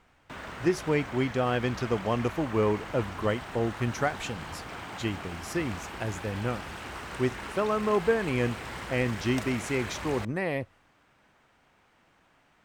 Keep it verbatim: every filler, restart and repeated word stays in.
This week we dive into the wonderful world of Great Ball Contraptions, G B Cs as they're known, with fellow Melburnian and G B C extraordinaire